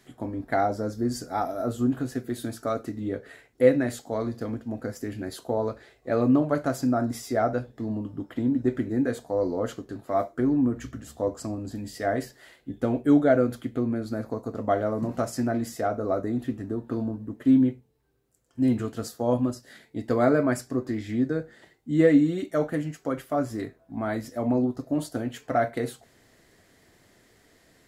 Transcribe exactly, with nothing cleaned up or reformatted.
que come em casa. Às vezes a, as únicas refeições que ela teria é na escola, então é muito bom que ela esteja na escola. Ela não vai estar sendo aliciada pelo mundo do crime, dependendo da escola, lógico, eu tenho que falar pelo meu tipo de escola, que são anos iniciais. Então eu garanto que pelo menos na escola que eu trabalho, ela não está sendo aliciada lá dentro, entendeu? Pelo mundo do crime, nem de outras formas. Então ela é mais protegida, e aí é o que a gente pode fazer, mas é uma luta constante para que a escola